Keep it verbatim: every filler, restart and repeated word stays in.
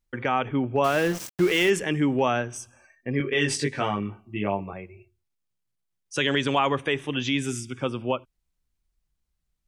Lord God, who was, who is, and who was, and who is to come, the Almighty. Second reason why we're faithful to Jesus is because of what